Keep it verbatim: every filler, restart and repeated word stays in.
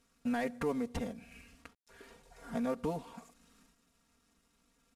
nitromethane. I know to